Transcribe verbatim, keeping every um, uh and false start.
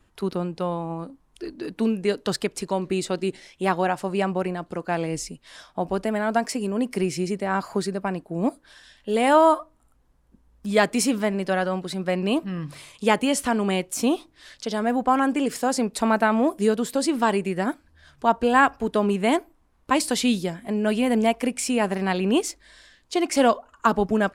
τούτον το, το, το σκεπτικό πίσω ότι η αγοραφοβία μπορεί να προκαλέσει. Οπότε, εμένα, όταν ξεκινούν οι κρίσεις, είτε άγχους είτε πανικού, λέω γιατί συμβαίνει τώρα το που συμβαίνει, mm. γιατί αισθάνομαι έτσι, και για μένα που πάω να αντιληφθώ συμπτώματα μου, διότι τόση βαρύτητα, που απλά που το μηδέν πάει στο σίγια. Ενώ γίνεται μια έκρηξη αδρεναλίνης, και δεν ξέρω από πού να